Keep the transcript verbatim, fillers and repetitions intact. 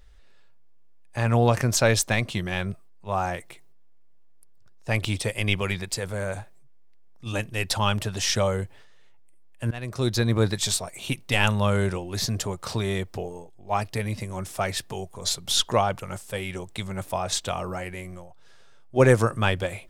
And all I can say is thank you, man. Like, thank you to anybody that's ever lent their time to the show. And that includes anybody that just like hit download or listened to a clip or liked anything on Facebook or subscribed on a feed or given a five-star rating or whatever it may be.